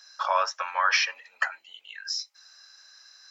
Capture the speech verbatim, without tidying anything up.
caused the Martian inconvenience.